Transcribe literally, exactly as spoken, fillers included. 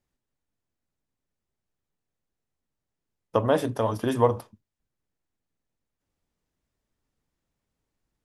طب ماشي، انت ما قلتليش برضه.